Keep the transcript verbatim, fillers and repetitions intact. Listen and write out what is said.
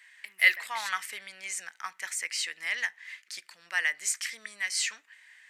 Elle croit en un féminisme intersectionnel qui combat la discrimination